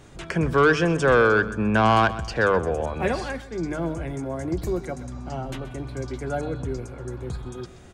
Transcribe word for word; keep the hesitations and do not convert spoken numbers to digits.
Conversions are not terrible on this. I don't actually know anymore. I need to look up, uh, look into it because I would do a reverse conversion.